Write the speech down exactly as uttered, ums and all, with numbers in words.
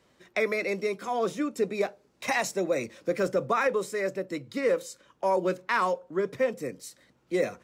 Amen. And then cause you to be a castaway, because the Bible says that the gifts are without repentance. Yeah.